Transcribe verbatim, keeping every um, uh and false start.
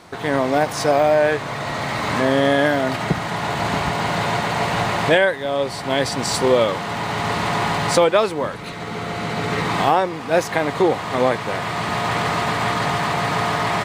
Working on that side, and there it goes, nice and slow. So it does work. Um, that's kind of cool. I like that.